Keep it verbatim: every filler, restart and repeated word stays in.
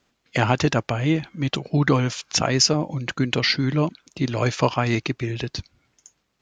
Er hatte dabei mit Rudolf Zeisser und Günter Schüler die Läuferreihe gebildet.